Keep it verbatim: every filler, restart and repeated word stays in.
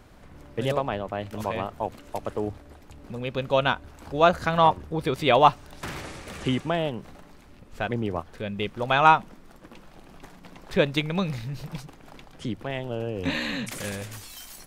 เป็นเนี่ยเป้าหมายต่อไปมันบอกว่าออกออกประตูมึงมีปืนกลอ่ะกูว่าข้างนอกกูเสียวๆว่ะถีบแม่งสัตว์ไม่มีว่ะเถื่อนดิบลงไปข้างล่างเถื่อนจริงนะมึงถีบแม่งเลยเออ